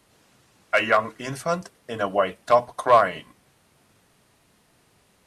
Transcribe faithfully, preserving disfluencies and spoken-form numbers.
A young infant in a white top crying.